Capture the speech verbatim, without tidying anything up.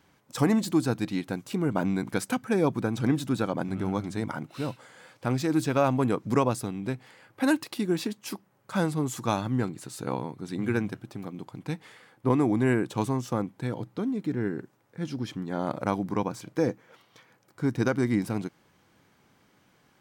전임 지도자들이 일단 팀을 맡는, 그러니까 스타 플레이어보다는 전임 지도자가 맡는 음. 경우가 굉장히 많고요. 당시에도 제가 한번 여, 물어봤었는데 페널티킥을 실축한 선수가 한 명 있었어요. 그래서 잉글랜드 대표팀 감독한테 너는 오늘 저 선수한테 어떤 얘기를 해주고 싶냐라고 물어봤을 때 그 대답이 되게 인상적.